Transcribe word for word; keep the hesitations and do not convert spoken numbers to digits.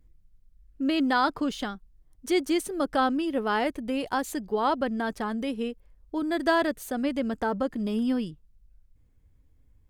में नाखुश आं जे जिस मकामी रवायत दे अस गोआह् बनना चांह्दे हे ओह् निर्धारत समें दे मताबक नेईं होई।